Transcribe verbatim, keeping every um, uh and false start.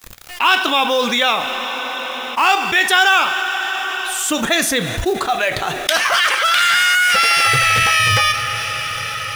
आत्मा बोल दिया, अब बेचारा सुबह से भूखा बैठा है।